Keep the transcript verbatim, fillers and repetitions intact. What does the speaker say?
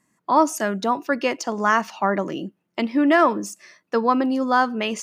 Also, don't forget to laugh heartily. And who knows, the woman you love may